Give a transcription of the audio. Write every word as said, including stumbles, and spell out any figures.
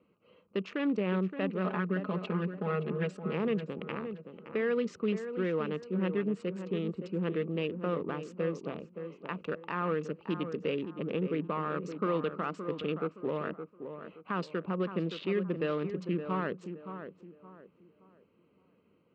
The trimmed-down Federal Agriculture Reform and Risk Management Act barely squeezed through on a two hundred sixteen to two hundred eight vote last Thursday, after hours of heated debate and angry barbs hurled across the chamber floor. House Republicans sheared the bill into two parts.